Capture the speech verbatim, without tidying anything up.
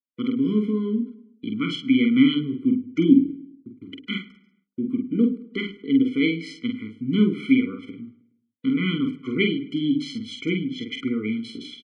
But above all, he must be a man who could do, who could act, who could look death in the face and have no fear of him. A man of great deeds and strange experiences.